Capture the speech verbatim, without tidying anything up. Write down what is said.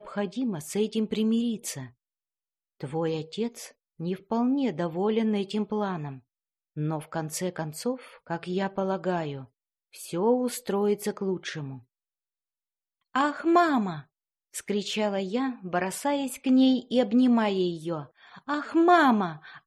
необходимо с этим примириться. Твой отец не вполне доволен этим планом, но в конце концов, как я полагаю, все устроится к лучшему. «Ах, мама!» — вскричала я, бросаясь к ней и обнимая ее. «Ах, мама!